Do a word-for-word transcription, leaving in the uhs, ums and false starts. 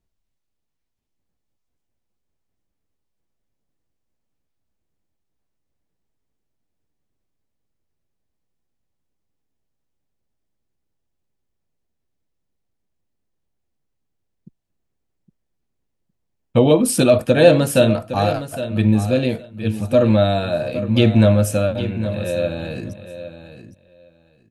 هو بص الأكترية هو بص مثلا الأكترية ع- مثلا بالنسبة ع- لي بالنسبة الفطار لي ما الفطار جبنة ما مثلا جبنة مثلا آه، آه،